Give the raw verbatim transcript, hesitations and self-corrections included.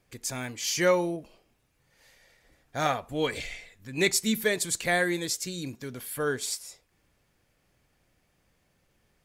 Good time show. Ah, boy. The Knicks defense was carrying this team through the first